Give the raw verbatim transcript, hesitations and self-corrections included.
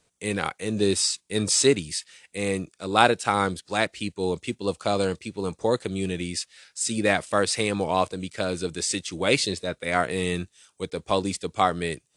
in uh, in this in cities. And a lot of times Black people and people of color and people in poor communities see that firsthand more often because of the situations that they are in with the police department